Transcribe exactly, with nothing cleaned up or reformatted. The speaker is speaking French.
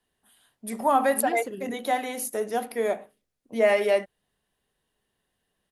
Du coup, en fait, ça va Ouais, c'est être très vrai. décalé, c'est-à-dire que il y a, il y a